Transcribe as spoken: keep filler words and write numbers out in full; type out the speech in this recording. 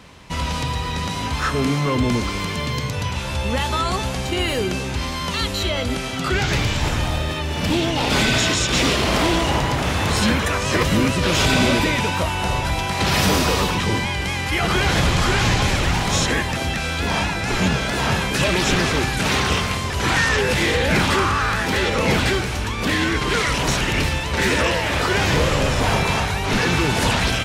こんなものか。Rebel two Action。クラベ。知識。難しいもの程度か。なんだろうと。やくらべ。クラベ。シェッ。楽しめそう。